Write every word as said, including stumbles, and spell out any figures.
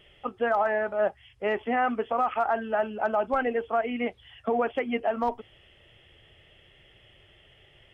سهام بصراحة العدوان الإسرائيلي هو سيد الموقف.